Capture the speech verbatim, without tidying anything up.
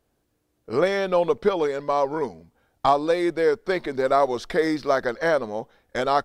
laying on the pillow in my room. I lay there thinking that I was caged like an animal, and I